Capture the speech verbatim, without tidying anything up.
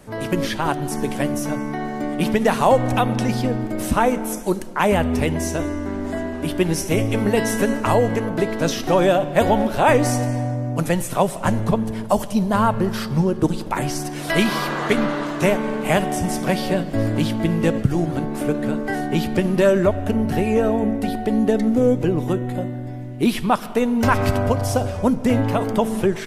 Ich bin Schadensbegrenzer. Ich bin der hauptamtliche Feiz- und Eiertänzer. Ich bin es, der im letzten Augenblick das Steuer herumreißt und wenn's drauf ankommt, auch die Nabelschnur durchbeißt. Ich bin der Herzensbrecher, ich bin der Blumenpflücker, ich bin der Lockendreher und ich bin der Möbelrücker. Ich mach den Nacktputzer und den Kartoffelschäler.